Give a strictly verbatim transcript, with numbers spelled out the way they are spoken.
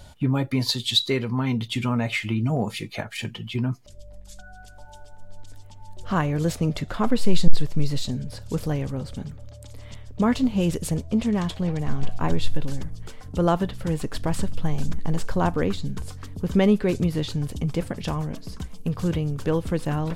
you might be in such a state of mind that you don't actually know if you captured it, you know? Hi, you're listening to Conversations with Musicians with Leah Roseman. Martin Hayes is an internationally renowned Irish fiddler, beloved for his expressive playing and his collaborations with many great musicians in different genres, including Bill Frisell,